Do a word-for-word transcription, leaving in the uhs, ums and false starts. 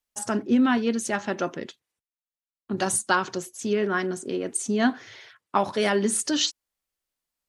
dann immer jedes Jahr verdoppelt. Und das darf das Ziel sein, dass ihr jetzt hier auch realistisch